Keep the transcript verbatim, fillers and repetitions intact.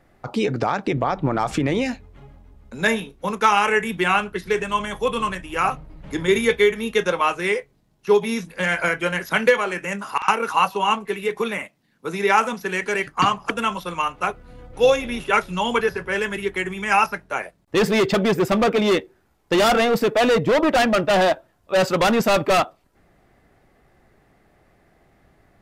बाकी इक़दार की बात मुनाफी नहीं है? नहीं, उनका ऑलरेडी बयान पिछले दिनों में खुद उन्होंने दिया कि मेरी एकेडमी के दरवाजे चौबीस जो है संडे वाले दिन हर खास आम के लिए खुले हैं। वजीर आजम से लेकर एक आम अदना मुसलमान तक कोई भी शख्स नौ बजे से पहले मेरी एकेडमी में आ सकता है। इसलिए छब्बीस दिसंबर के लिए तैयार रहें। उससे पहले जो भी टाइम बनता है अवैस रब्बानी साहब का